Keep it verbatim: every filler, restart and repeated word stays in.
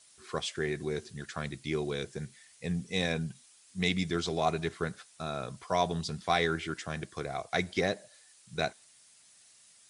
frustrated with and you're trying to deal with, and and and maybe there's a lot of different uh, problems and fires you're trying to put out. I get that